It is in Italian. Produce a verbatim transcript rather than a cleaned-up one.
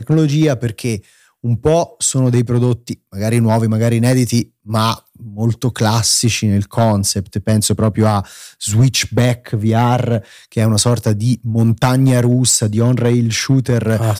tecnologia, perché un po' sono dei prodotti magari nuovi, magari inediti, ma molto classici nel concept. Penso proprio a Switchback V R, che è una sorta di montagna russa, di on-rail shooter ah,